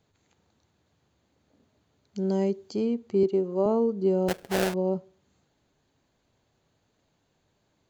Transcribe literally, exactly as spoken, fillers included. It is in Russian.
найти перевал дятлова